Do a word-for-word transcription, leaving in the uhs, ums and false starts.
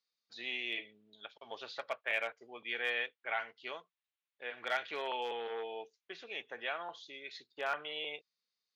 la famosa sapatera, che vuol dire granchio. È un granchio, penso che in italiano si, si chiami